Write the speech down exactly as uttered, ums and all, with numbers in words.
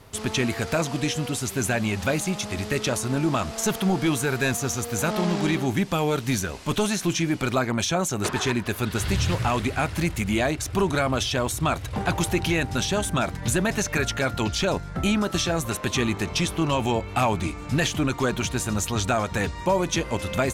Спечелиха тазгодишното състезание двайсет и четирите часа на Люман с автомобил зареден със състезателно гориво V-Power Diesel. По този случай ви предлагаме шанса да спечелите фантастично Audi а три Ти Ди Ай с програма Shell Smart. Ако сте клиент на Shell Smart, вземете скреч карта от Shell и имате шанс да спечелите чисто ново Audi. Нещо, на което ще се наслаждавате повече от двайсет